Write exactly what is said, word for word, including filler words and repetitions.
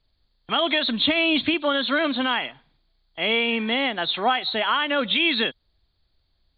Am I looking at some changed people in this room tonight? Amen. That's right. Say, I know Jesus.